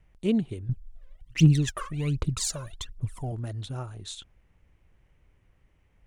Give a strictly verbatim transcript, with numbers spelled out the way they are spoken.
In him, Jesus created sight before men's eyes.